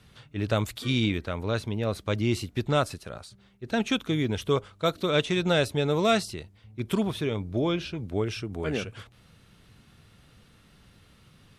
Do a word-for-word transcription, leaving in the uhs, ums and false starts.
или там в Киеве там власть менялась по десять-пятнадцать раз. И там четко видно, что как-то очередная смена власти, и трупов все время больше, больше, больше. Понятно.